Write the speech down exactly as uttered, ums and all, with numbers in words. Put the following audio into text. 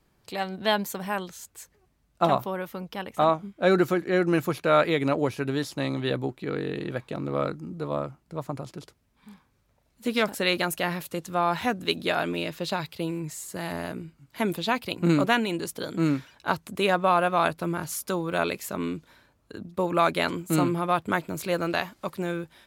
vem som helst kan ja. få det att funka. Liksom. Ja. Jag, gjorde för, jag gjorde min första egna årsredovisning via Bookio i, i veckan. Det var, det, var, det var fantastiskt. Jag tycker också det är ganska häftigt vad Hedvig gör med försäkrings, eh, hemförsäkring mm. och den industrin. Mm. Att det har bara varit de här stora liksom, bolagen som mm. har varit marknadsledande och nu